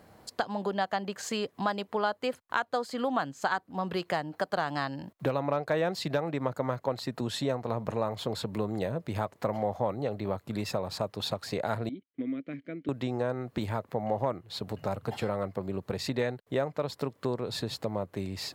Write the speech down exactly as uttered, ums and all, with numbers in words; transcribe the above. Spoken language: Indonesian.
tak menggunakan diksi manipulatif atau siluman saat memberikan keterangan. Dalam rangkaian sidang di Mahkamah Konstitusi yang telah berlangsung sebelumnya, pihak termohon yang diwakili salah satu saksi ahli mematahkan tudingan pihak pemohon seputar kecurangan pemilu presiden yang terstruktur sistematis